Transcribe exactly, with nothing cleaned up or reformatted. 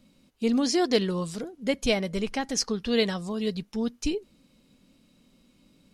Il Museo del Louvre detiene delicate sculture in avorio di putti